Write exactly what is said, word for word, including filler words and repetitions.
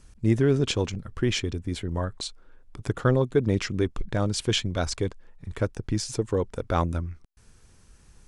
Neither of the children appreciated these remarks, but the colonel good-naturedly put down his fishing basket and cut the pieces of rope that bound them.